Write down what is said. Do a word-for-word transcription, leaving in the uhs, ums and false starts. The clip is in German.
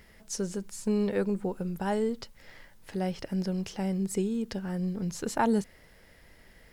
zu sitzen, irgendwo im Wald, vielleicht an so einem kleinen See dran und es ist alles